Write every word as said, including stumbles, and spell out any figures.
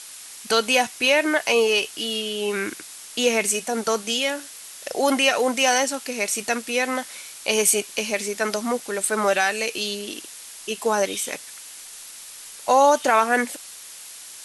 dos días pierna eh, y, y ejercitan dos días, un día, un día de esos que ejercitan pierna, ejerci- ejercitan dos músculos femorales y, y cuádriceps. O trabajan